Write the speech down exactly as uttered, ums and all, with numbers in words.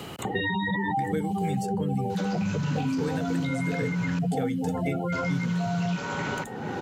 El juego comienza con Link, un joven aprendiz guerrero que habita en Hyrule.